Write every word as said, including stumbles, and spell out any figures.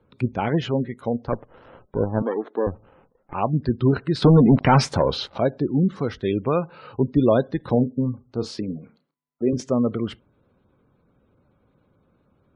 Gitarre schon gekonnt habe, da haben wir oft Abende durchgesungen im Gasthaus. Heute unvorstellbar und die Leute konnten das singen. Wenn es dann ein bisschen